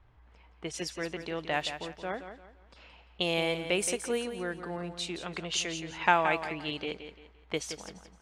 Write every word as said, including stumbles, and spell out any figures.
This is where the deal dashboards are. And basically we're going to, I'm going to show you how I created this one.